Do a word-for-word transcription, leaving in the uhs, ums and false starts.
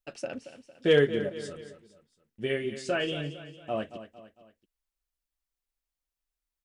episode. Very good episode. Very exciting. I like it.